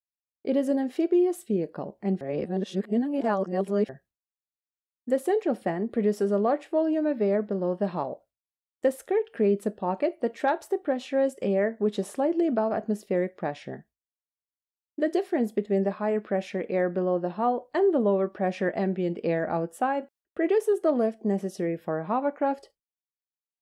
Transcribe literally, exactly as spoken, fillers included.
It is an amphibious vehicle and the central fan produces a large volume of air below the hull. The skirt creates a pocket that traps the pressurized air, which is slightly above atmospheric pressure. The difference between the higher pressure air below the hull and the lower pressure ambient air outside produces the lift necessary for a hovercraft